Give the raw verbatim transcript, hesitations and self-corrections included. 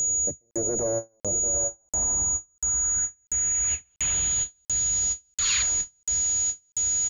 I can use it all.